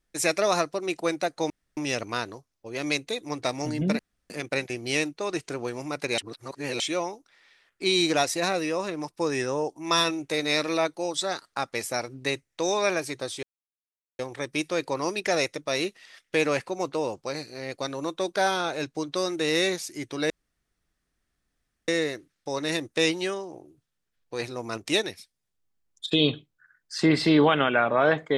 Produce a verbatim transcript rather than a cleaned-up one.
Empecé a trabajar por mi cuenta con mi hermano. Obviamente, montamos un Ujú. empre- emprendimiento, distribuimos materiales ¿no? de gestión y gracias a Dios hemos podido mantener la cosa a pesar de toda la situación, repito, económica de este país, pero es como todo, pues eh, cuando uno toca el punto donde es y tú le pones empeño, pues lo mantienes. Sí, sí, sí, bueno, la verdad es que